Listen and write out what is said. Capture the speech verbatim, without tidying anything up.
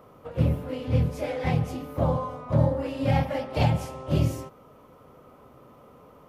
If we live till eighty-four, all we ever get is